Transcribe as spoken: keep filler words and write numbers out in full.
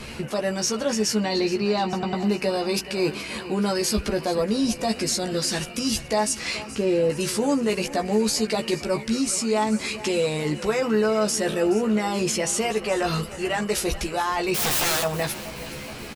Para nosotros es una alegría de cada vez que uno de esos protagonistas, que son los artistas que difunden esta música, que propician que el pueblo se reúna y se acerque a los grandes festivales, a una